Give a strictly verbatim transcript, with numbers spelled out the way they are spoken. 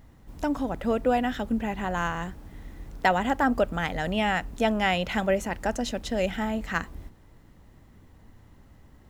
ต้องขอโทษด้วยนะคะคุณแพรธาราแต่ว่าถ้าตามกฎหมายแล้วเนี่ยยังไงทางบริษัทก็จะชดเชยให้ค่ะ